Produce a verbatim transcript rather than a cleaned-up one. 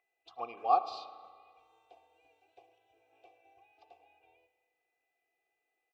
twenty watts.